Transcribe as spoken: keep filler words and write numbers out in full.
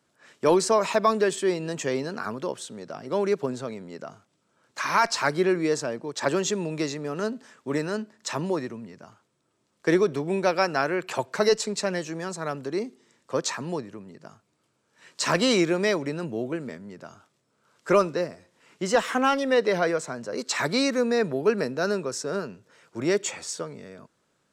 여기서 해방될 수 있는 죄인은 아무도 없습니다. 이건 우리의 본성입니다. 다 자기를 위해 살고 자존심 뭉개지면은 우리는 잠 못 이룹니다. 그리고 누군가가 나를 격하게 칭찬해주면 사람들이 그거 잠 못 이룹니다. 자기 이름에 우리는 목을 맵니다. 그런데 이제 하나님에 대하여 산 자, 이 자기 이름에 목을 맨다는 것은 우리의 죄성이에요.